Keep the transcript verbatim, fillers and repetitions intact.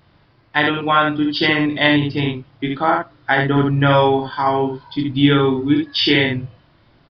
I don't want to change anything because I don't know how to deal with change.